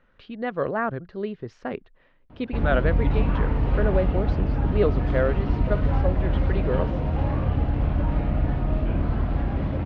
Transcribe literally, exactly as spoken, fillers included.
he never allowed him to leave his sight, keeping him out of every danger, runaway horses, the wheels of carriages, drunken soldiers, pretty girls.